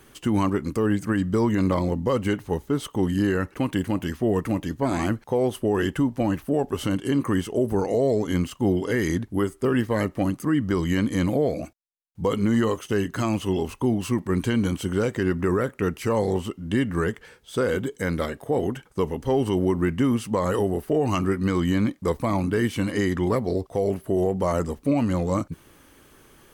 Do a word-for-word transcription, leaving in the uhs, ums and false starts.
two hundred thirty-three billion dollars budget for fiscal year twenty twenty-four twenty-five calls for a two point four percent increase overall in school aid, with thirty-five point three billion dollars in all. But New York State Council of School Superintendents Executive Director Charles Diedrich said, and I quote, "The proposal would reduce by over four hundred million dollars the foundation aid level called for by the formula."